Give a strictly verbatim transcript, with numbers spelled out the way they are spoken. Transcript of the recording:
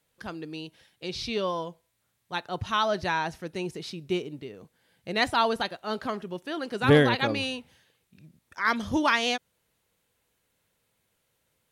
come to me and she'll like apologize for things that she didn't do. And that's always like an uncomfortable feeling because I was like, I mean, I'm who I am.